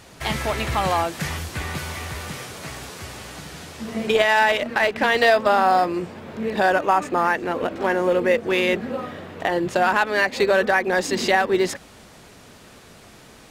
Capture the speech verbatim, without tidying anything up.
And Courtney Conalog. Yeah, I, I kind of um, heard it last night and it went a little bit weird. And so I haven't actually got a diagnosis yet. We just